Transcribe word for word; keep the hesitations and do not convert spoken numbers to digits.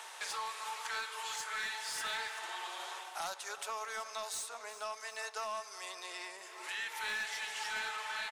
Adiutorium nostrum in nomine Domini. Vi feci cielo